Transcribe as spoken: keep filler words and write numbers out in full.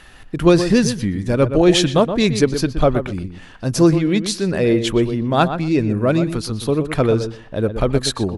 It was his view that a boy should not be exhibited publicly until he reached an age where he might be in the running for some sort of colours at a public school.